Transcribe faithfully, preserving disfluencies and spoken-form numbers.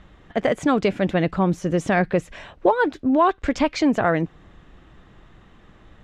It's no different when it comes to the circus. What what protections are in